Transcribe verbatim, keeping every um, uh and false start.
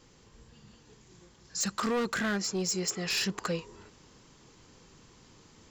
закрой экран с неизвестной ошибкой